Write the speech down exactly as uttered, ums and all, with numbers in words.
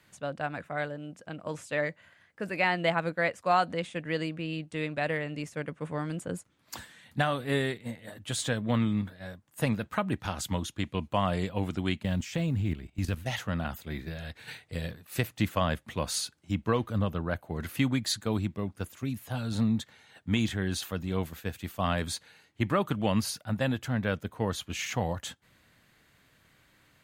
about Dan McFarland and Ulster, because again, they have a great squad. They should really be doing better in these sort of performances. Now, uh, just uh, one uh, thing that probably passed most people by over the weekend, Shane Healy. He's a veteran athlete, uh, uh, fifty-five plus. He broke another record. A few weeks ago, he broke the three thousand metres for the over fifty-fives. He broke it once, and then it turned out the course was short.